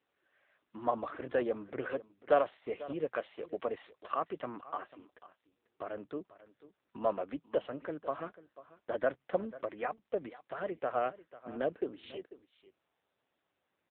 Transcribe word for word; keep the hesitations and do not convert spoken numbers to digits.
मम हृदयं बृहत्तरस्य हीरकस्य उपरि स्थापितम् आसीत्, परन्तु मम वित्तसङ्कल्पः तदर्थं पर्याप्तविस्तारितः न भविष्यति।